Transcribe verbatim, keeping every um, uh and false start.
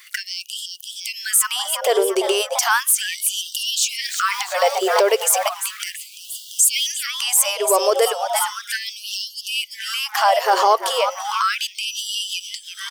ನಮ್ಮ ಸ್ನೇಹಿತರೊಂದಿಗೆ ಝಾನ್ಸಿಯಲ್ಲಿ ಏಷ್ಯನ್ ಆಟಗಳಲ್ಲಿ ತೊಡಗಿಸಿಕೊಂಡಿದ್ದರು. ಸೈನ್ಯಕ್ಕೆ ಸೇರುವ ಮೊದಲು ಉಲ್ಲೇಖಾರ್ಹ ಹಾಕಿಯನ್ನು ಆಡಿದ್ದೇನೆಯೇ ಎಂದು